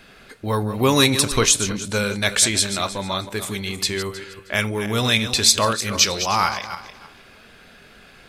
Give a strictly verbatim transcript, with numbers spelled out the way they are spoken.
We're willing to push the, the next season up a month if we need to, and we're willing to start in July.